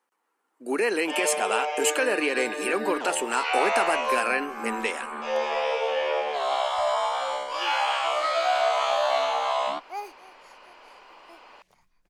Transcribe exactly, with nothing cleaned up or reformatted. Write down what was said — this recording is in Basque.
Gure lehen kezka da Euskal Herriaren iraunkortasuna hogeita bat garren mendean.